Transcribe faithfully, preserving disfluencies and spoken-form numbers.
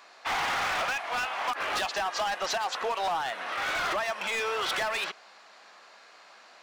And that one just outside the south quarter line. Graham Hughes, Gary